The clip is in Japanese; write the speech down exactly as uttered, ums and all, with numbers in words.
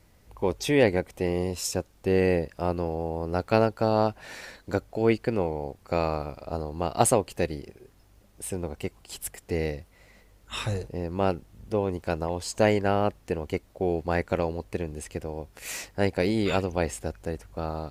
こう昼夜逆転しちゃって、あのなかなか学校行くのが、あのまあ朝起きたりするのが結構きつくて、はい。えーまあどうにか直したいなーってのは結構前から思ってるんですけど、何かいいアドバイスだったりとか